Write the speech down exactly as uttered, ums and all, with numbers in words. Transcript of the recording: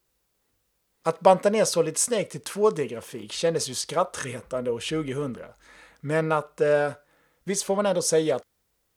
Att banta ner Solid Snake till två D-grafik kändes ju skrattretande år tjugohundra. Men att eh, visst får man ändå säga att